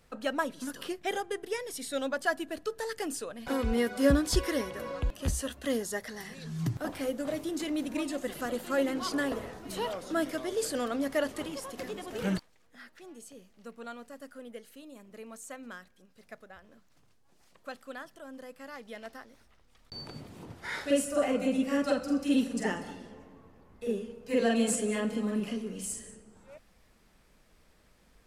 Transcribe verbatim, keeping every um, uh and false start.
abbia mai visto. Ma che? E Rob e Brienne si sono baciati per tutta la canzone. Oh mio Dio, non ci credo. Che sorpresa, Claire. Ok, dovrei tingermi di grigio per fare Fräulein Schneider. Certo. Ma i capelli sono la mia caratteristica. Che devo dire? Ah, quindi sì, dopo la nuotata con i delfini andremo a Saint Martin per Capodanno. Qualcun altro andrà ai Caraibi a Natale? Questo è dedicato a tutti i rifugiati. E per la mia insegnante Monica Lewis.